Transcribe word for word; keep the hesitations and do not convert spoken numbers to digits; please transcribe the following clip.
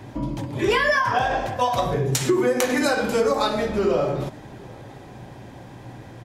يلا لا وقفت. شوف هنا كده بتروح على مية دولار.